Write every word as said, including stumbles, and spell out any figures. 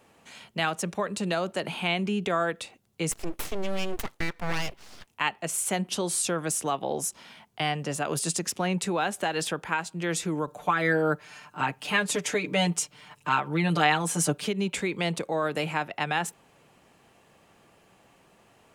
Now, it's important to note that HandyDart is continuing to operate at essential service levels. And as that was just explained to us, that is for passengers who require uh, cancer treatment, uh, renal dialysis, or kidney treatment, or they have M S.